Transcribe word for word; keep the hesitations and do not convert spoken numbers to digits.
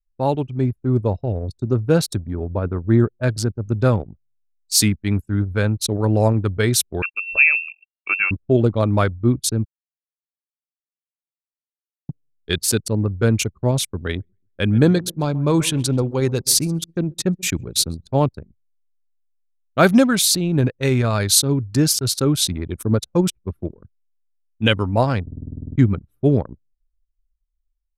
followed me through the halls to the vestibule by the rear exit of the dome, seeping through vents or along the baseboard, pulling on my boots and it sits on the bench across from me and mimics my motions in a way that seems contemptuous and taunting. I've never seen an A I so disassociated from its host before. Never mind human form.